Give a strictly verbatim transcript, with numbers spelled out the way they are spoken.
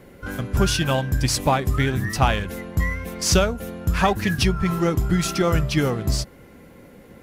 and pushing on despite feeling tired. So, how can jumping rope boost your endurance?